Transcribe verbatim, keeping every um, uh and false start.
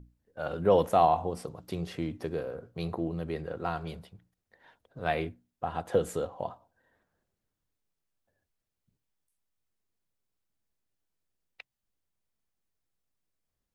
呃肉燥啊或什么进去这个名古屋那边的拉面厅，来把它特色化。